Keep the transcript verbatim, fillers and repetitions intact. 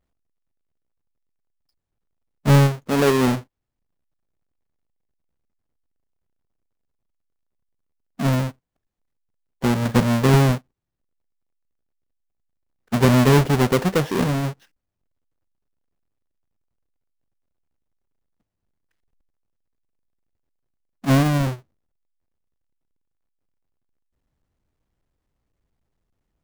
Đây gần đây gần đây thì phải có thích ca sĩ nào? Ừ.